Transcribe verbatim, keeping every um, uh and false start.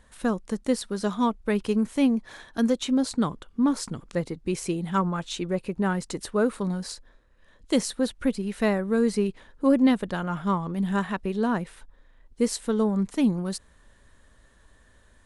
felt that this was a heartbreaking thing, and that she must not, must not let it be seen how much she recognized its woefulness. This was pretty fair Rosie, who had never done a harm in her happy life. This forlorn thing was